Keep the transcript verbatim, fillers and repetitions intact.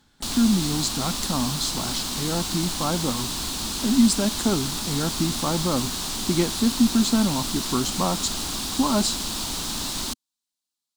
meals.com slash ARP50 and use that code A R P fifty to get fifty percent off your first box, plus